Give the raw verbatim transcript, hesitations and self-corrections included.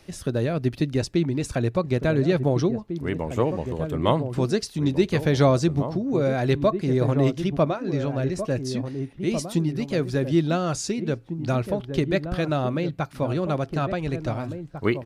Ministre d'ailleurs, député de Gaspé et ministre à l'époque, Gaétan Lelièvre, bonjour. Oui, bonjour, bonjour à tout le monde. Il faut dire que c'est une idée qui a fait jaser beaucoup euh, à l'époque et on a écrit pas mal, les journalistes, là-dessus. Et c'est une idée que vous aviez lancée, de, dans le fond, que Québec prenne en main le Parc Forillon dans votre campagne électorale. Oui,